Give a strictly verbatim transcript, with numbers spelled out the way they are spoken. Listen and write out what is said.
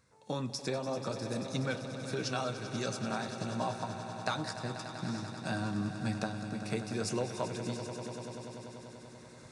Und der Januar geht dann immer viel schneller vorbei, als man eigentlich dann am Anfang gedacht hat. Mhm. Ähm, man denkt, man geht in das Loch, aber dabei